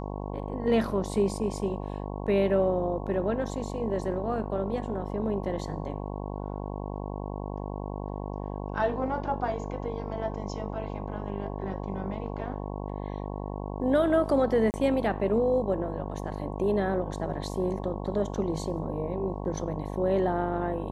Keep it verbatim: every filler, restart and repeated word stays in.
Eh, lejos, sí, sí, sí. Pero, pero bueno, sí, sí, desde luego que Colombia es una opción muy interesante. ¿Algún otro país que te llame la atención, por ejemplo, de Latinoamérica? No, no, como te decía, mira, Perú, bueno, luego está Argentina, luego está Brasil, todo, todo es chulísimo, ¿eh? Incluso Venezuela. Y